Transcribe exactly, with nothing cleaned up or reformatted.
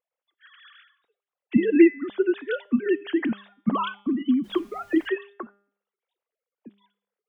Die Erlebnisse des Ersten Weltkrieges machten ihn zum Pazifisten.